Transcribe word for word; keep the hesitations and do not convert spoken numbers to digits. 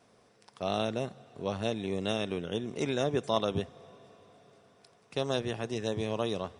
قال وهل ينال العلم إلا بطلبه، كما في حديث أبي هريرة